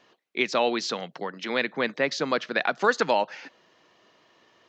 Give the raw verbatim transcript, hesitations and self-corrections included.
It's always so important. Joanna Quinn, thanks so much for that. First of all,